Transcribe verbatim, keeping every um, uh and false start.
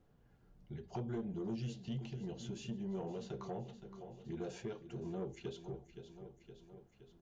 Les problèmes de logistique mirent ceux-ci d'humeur massacrante et l'affaire tourna au fiasco.